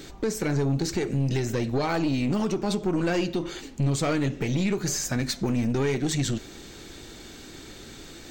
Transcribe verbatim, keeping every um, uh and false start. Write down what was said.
pues transeúntes que les da igual y no, yo paso por un ladito, no saben el peligro que se están exponiendo ellos y sus